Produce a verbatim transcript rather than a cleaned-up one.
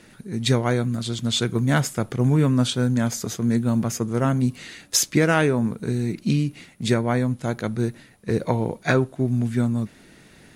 działają na rzecz naszego miasta, promują nasze miasto, są jego ambasadorami, wspierają i działają tak, aby o Ełku mówiono